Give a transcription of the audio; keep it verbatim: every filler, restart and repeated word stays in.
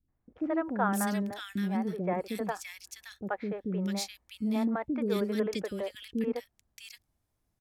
അവസരം കാണാമെന്ന് ഞാൻ വിചാരിച്ചതാ. പക്ഷെ പിന്നെ ഞാൻ മറ്റ് ജോലികളിൽപ്പെട്ട് തിര